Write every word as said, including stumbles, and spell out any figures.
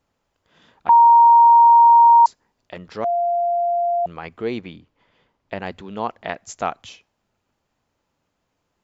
and dry in my gravy, and I do not add starch.